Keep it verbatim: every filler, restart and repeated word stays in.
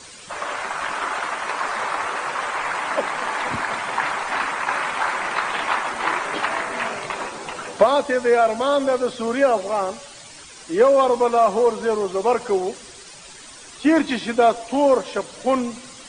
پاتې د ارمان دی د سوریه افغان یو ور به لاهور زیر و زبر کوو چیر چې شي دا تور شپخون